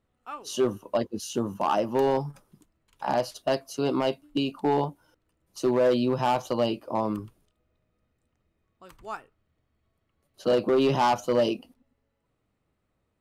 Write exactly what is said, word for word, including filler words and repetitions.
Oh. Sur like a survival aspect to it might be cool. To where you have to like um. Like what? So like where you have to like.